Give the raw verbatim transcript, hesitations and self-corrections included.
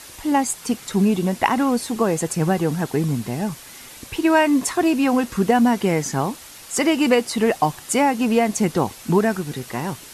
플라스틱 종이류는 따로 수거해서 재활용하고 있는데요. 필요한 처리 비용을 부담하게 해서 쓰레기 배출을 억제하기 위한 제도, 뭐라고 부를까요?